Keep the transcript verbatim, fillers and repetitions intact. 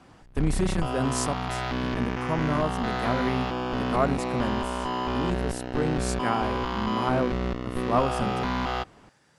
The musicians then supped, and the promenades in the gallery, the gardens commenced, beneath a spring sky, mild and flower-scented.